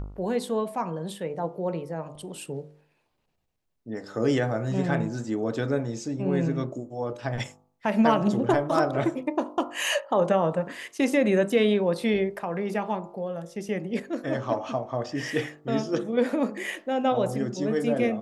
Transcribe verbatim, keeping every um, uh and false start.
不会说放冷水到锅里这样煮熟。也可以啊，反正就看你自己。我觉得你是因为这个锅太太慢煮太慢了。好的好的，谢谢你的建议，我去考虑一下换锅了，谢谢你。哎，好好好，谢谢，没事。那那我们有机会再聊。